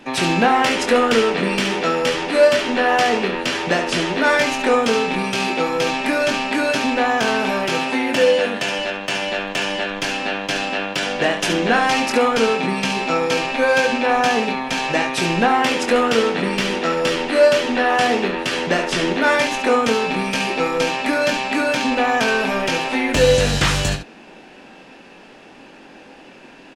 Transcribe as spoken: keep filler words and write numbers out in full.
Tonight's gonna be a good night. That tonight's gonna be a good, good night. I feel it. That tonight's gonna be a good night. That tonight's gonna be a good night. That tonight's gonna be a good, good night. I feel it.